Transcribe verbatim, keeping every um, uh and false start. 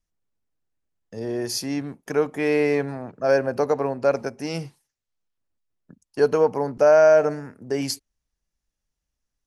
Eh, sí, creo que, mm, a ver, me toca preguntarte a ti. Yo te voy a preguntar mm, de historia.